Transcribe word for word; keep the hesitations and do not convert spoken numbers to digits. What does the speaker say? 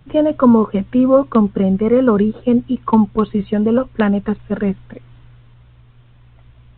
tiene como objetivo comprender el origen y composición de los planetas terrestres.